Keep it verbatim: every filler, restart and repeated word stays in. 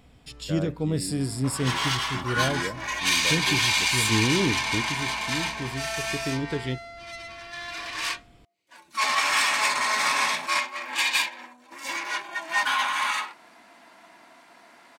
tira como esses incentivos culturais tem que existir. Sim, tem que existir, inclusive porque tem muita gente.